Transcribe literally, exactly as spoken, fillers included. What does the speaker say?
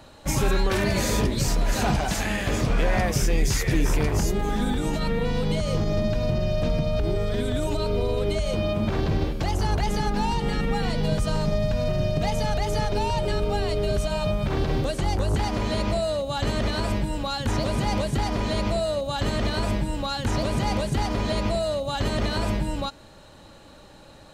To the Mauritius. Yes, ain't speaking.